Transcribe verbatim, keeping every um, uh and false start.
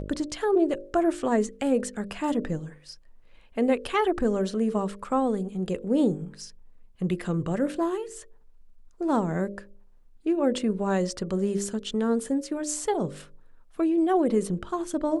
but to tell me that butterflies' eggs are caterpillars, and that caterpillars leave off crawling and get wings and become butterflies? Lark, you are too wise to believe such nonsense yourself, for you know it is impossible.